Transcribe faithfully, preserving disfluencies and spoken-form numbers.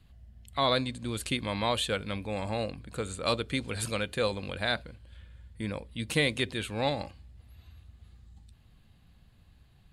all I need to do is keep my mouth shut and I'm going home, because it's other people that's going to tell them what happened. You know, you can't get this wrong.